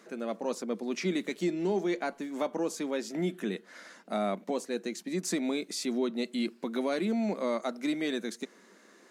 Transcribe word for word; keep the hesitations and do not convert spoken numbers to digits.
На вопросы мы получили. Какие новые от... вопросы возникли э, после этой экспедиции, мы сегодня и поговорим. Э, отгремели, так сказать,